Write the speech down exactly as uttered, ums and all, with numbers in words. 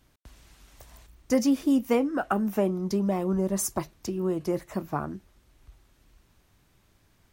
Dydy hi ddim am fynd i mewn i'r ysbyty wedi'r cyfan.